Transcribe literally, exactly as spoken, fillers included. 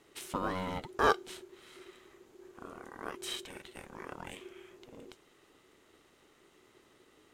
Forehead up. Alright, where are we?